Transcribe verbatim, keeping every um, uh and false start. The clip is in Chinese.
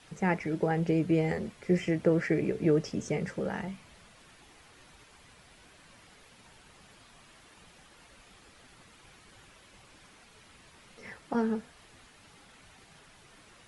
价值观这边就是都是有有体现出来。哇，